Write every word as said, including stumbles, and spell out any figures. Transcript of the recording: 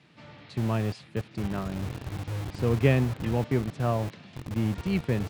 to minus fifty-nine. So again, you won't be able to tell the defense